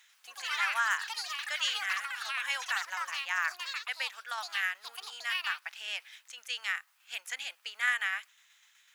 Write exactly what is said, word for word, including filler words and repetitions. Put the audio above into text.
จริงๆแล้วอ่ะก็ดีนะเขาก็ให้โอกาสเราหลายอย่างได้ไปทดลองงานนู่นนี่นั่นต่างประเทศจริงๆอ่ะเห็นฉันเห็นปีหน้านะ